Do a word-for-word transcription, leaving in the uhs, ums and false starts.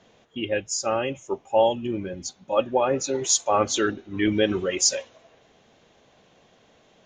He had signed for Paul Newman's Budweiser-sponsored Newman Racing.